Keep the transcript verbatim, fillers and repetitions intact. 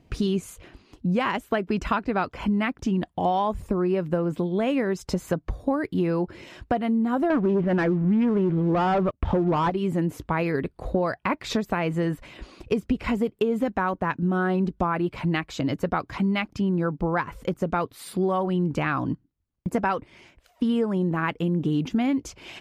piece, yes, like we talked about, connecting all three of those layers to support you. But another reason I really love Pilates-inspired core exercises is because it is about that mind-body connection. It's about connecting your breath. It's about slowing down. It's about feeling that engagement.